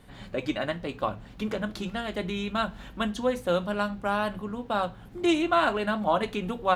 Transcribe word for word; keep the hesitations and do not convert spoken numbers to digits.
แต่กินอันนั้นไปก่อนกินกับน้ำขิงน่าจะดีมากมันช่วยเสริมพลังปราณคุณรู้เปล่าดีมากเลยนะหมอได้กินทุกวัน